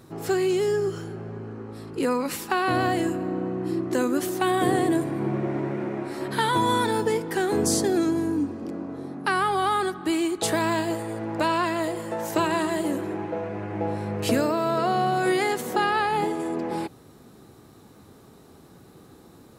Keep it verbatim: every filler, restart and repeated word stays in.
For you, you're a fire, the refiner. I wanna be consumed, I wanna be tried by fire, purified.